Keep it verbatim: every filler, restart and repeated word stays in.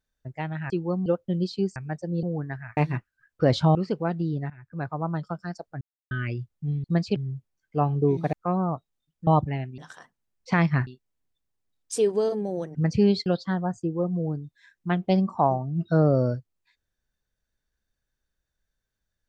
เหมือนกันนะคะซิลเวอร์รถนึงที่ชื่อสามมันจะมีมูลนะคะใช่ค่ะเผื่อชอบรู้สึกว่าดีนะคะคือหมายความว่ามันค่อนข้างจะผ่อนคลายมันชื่อลองดูก็ได้ก็รอบแรมนี้ค่ะใช่ค่ะซิลเวอร์มูนมันชื่อรสชาติว่าซิลเวอร์มูนมันเป็นของเอ่อ